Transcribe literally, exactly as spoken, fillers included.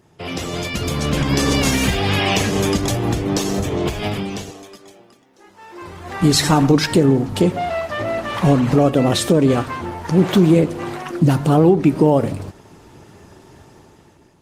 Iz hamburške luke od brodova Astoria putuje na palubi gore.